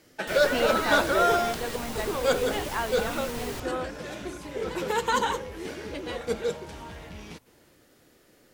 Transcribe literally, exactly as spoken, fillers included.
Sí, exacto. En el documental sí había mucho...